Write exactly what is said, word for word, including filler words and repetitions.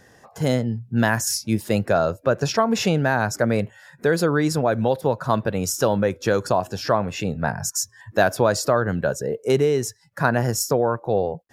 ten masks you think of, but the Strong Machine mask, I mean, there's a reason why multiple companies still make jokes off the Strong Machine masks. That's why Stardom does it. It is kind of historical